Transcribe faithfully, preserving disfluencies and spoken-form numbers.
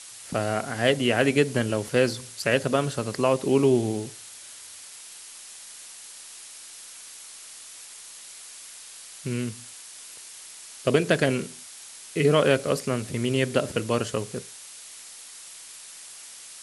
فعادي عادي جدا لو فازوا ساعتها بقى مش هتطلعوا تقولوا. مم. طب انت كان ايه رأيك اصلا في مين يبدأ في البرشا وكده؟